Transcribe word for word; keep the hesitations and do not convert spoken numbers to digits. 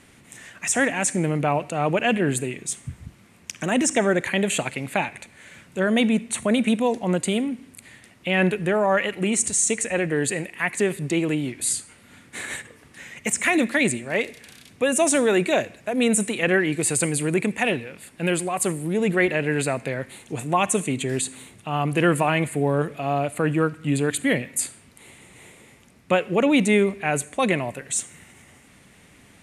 I started asking them about uh, what editors they use. And I discovered a kind of shocking fact. There are maybe twenty people on the team, and there are at least six editors in active daily use. It's kind of crazy, right? But it's also really good. That means that the editor ecosystem is really competitive. And there's lots of really great editors out there with lots of features um, that are vying for, uh, for your user experience. But what do we do as plugin authors?